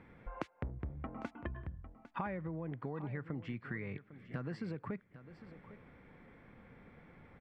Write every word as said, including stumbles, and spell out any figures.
Hi everyone, Gordon here from G Create. Now this is a quick